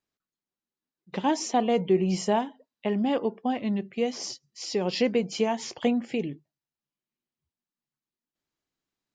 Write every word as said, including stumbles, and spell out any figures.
Grâce à l'aide de Lisa, elle met au point une pièce sur Jebediah Springfield.